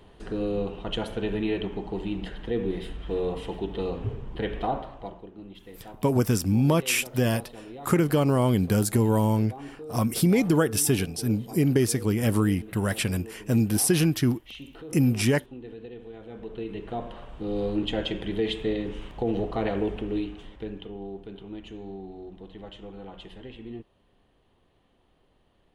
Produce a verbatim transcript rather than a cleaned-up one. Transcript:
Că această revenire după COVID trebuie făcută treptat, parcurgând niște etape. But with as much that could have gone wrong and does go wrong, um, he made the right decisions in, in basically every direction. And, and the decision to inject... de vedere voi avea bătăi de cap în ceea ce privește convocarea lotului pentru, pentru meciul împotriva celor de la C F R și bine